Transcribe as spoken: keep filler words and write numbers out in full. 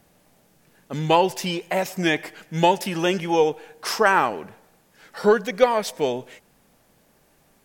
A multi-ethnic, multilingual crowd heard the gospel